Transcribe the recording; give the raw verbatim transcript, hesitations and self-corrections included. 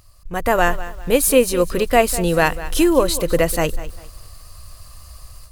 またはメッセージを繰り返すにはきゅうを押してください。